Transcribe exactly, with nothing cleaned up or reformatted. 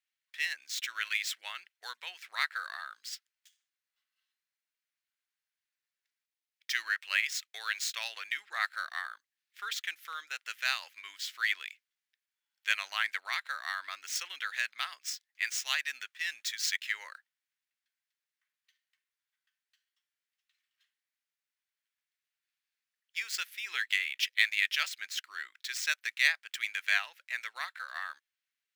Pins to release one or both rocker arms. To replace or install a new rocker arm, first confirm that the valve moves freely. Then align the rocker arm on the cylinder head mounts and slide in the pin to secure. Use a feeler gauge and the adjustment screw to set the gap between the valve and the rocker arm.